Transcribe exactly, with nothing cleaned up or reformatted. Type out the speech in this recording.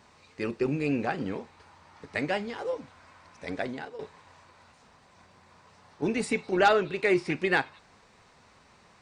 Tiene usted un engaño. Está engañado. Está engañado. Un discipulado implica disciplina.